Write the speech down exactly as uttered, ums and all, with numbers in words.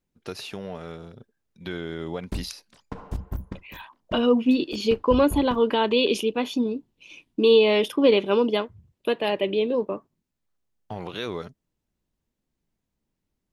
adaptation euh, de One Piece. Euh, oui, j'ai commencé à la regarder, je l'ai pas finie, mais euh, je trouve elle est vraiment bien. Toi, t'as t'as bien aimé ou pas? En vrai, ouais.